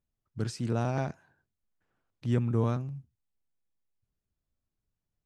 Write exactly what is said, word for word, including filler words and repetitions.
Bersila, diem doang.